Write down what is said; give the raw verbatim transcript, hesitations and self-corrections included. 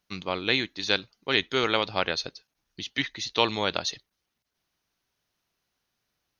andval leiutisel olid pöörlevad harjased, mis pühkisid tolmu edasi.